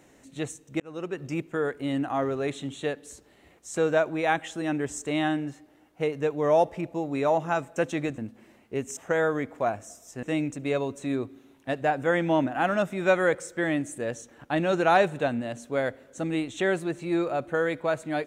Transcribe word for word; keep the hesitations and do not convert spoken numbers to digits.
just get a little bit deeper in our relationships so that we actually understand, hey, that we're all people, we all have such a good thing. It's prayer requests, a thing to be able to, at that very moment. I don't know if you've ever experienced this. I know that I've done this, where somebody shares with you a prayer request and you're like,